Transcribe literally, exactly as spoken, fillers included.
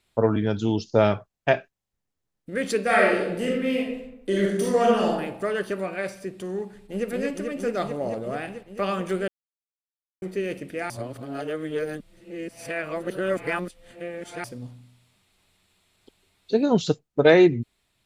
parolina giusta. Eh, Invece dai, dimmi il tuo nome, quello che vorresti tu, indipendentemente dal ruolo, eh. Però un giocatore utile ti piace, sono le voglio se robe che lo chiamo, eh, Sai che non saprei